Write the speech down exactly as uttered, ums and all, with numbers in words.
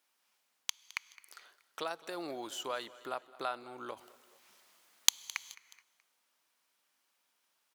Klaten wo suayi pla-pla nuloh.